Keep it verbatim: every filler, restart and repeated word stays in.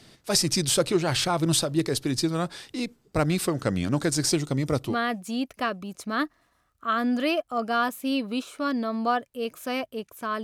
faz sentido, isso aqui eu já achava e não sabia que era espiritismo. Não. E para mim foi um caminho, não quer dizer que seja o caminho para tu. मा जीतका बीचमा Andre Agassi विश्व number एक सय एकचालिस